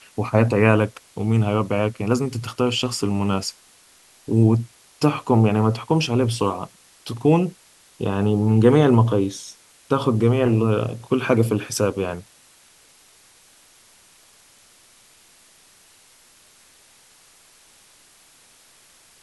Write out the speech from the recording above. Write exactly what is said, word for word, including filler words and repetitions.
وحياة عيالك ومين هيربي عيالك، يعني لازم انت تختار الشخص المناسب وتحكم، يعني ما تحكمش عليه بسرعة، تكون يعني من جميع المقاييس، تاخد جميع ال- كل حاجة في الحساب يعني.